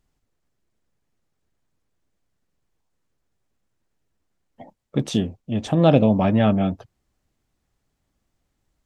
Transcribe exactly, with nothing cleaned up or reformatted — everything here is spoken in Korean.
그치? 이 첫날에 너무 많이 하면